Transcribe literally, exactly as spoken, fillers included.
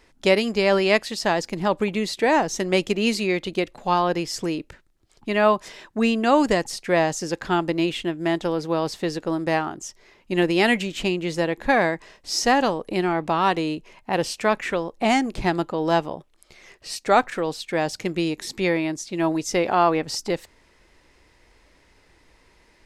Getting daily exercise can help reduce stress and make it easier to get quality sleep. You know, we know that stress is a combination of mental as well as physical imbalance. You know, the energy changes that occur settle in our body at a structural and chemical level. Structural stress can be experienced, you know, we say, oh, we have a stiff